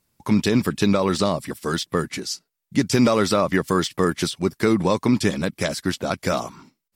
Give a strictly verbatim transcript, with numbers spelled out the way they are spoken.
Welcome ten for ten dollars off your first purchase. Get ten dollars off your first purchase with code welcome ten at caskers dot com.